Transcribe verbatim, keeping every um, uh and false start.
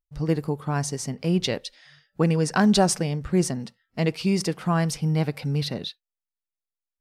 political crisis in Egypt, when he was unjustly imprisoned and accused of crimes he never committed.